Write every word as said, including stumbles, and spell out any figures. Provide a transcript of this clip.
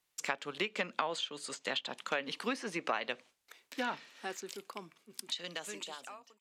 Katholikenausschusses der Stadt Köln. Ich grüße Sie beide. Ja, herzlich willkommen. Schön, dass Sie da sind.